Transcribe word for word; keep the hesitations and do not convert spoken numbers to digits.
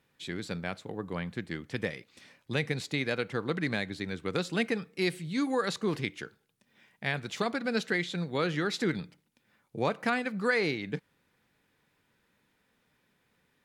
issues, and that's what we're going to do today. Lincoln Steed, editor of Liberty Magazine, is with us. Lincoln, if you were a school teacher and the Trump administration was your student, what kind of grade